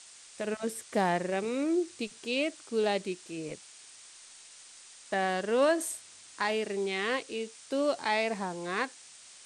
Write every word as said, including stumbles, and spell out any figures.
Terus garam dikit, gula dikit. Terus airnya itu air hangat